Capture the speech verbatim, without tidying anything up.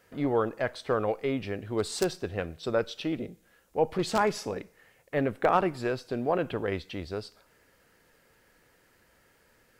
You were an external agent who assisted him, so that's cheating. Well, precisely. And if God exists and wanted to raise Jesus,